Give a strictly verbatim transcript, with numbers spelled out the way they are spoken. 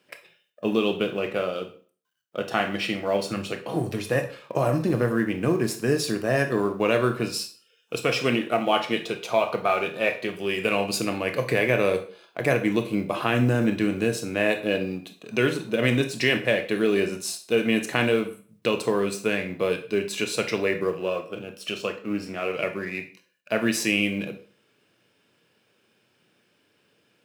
a little bit like a a time machine where all of a sudden I'm just like, oh, there's that. Oh, I don't think I've ever even noticed this or that or whatever. Because especially when you, I'm watching it to talk about it actively, then all of a sudden I'm like, okay, I gotta, I gotta be looking behind them and doing this and that. And there's, I mean, it's jam packed. It really is. It's, I mean, it's kind of Del Toro's thing, but it's just such a labor of love, and it's just like oozing out of every, every scene.